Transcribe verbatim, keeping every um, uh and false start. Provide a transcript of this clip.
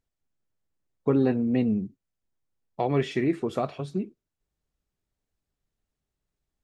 كلا من عمر الشريف وسعاد حسني.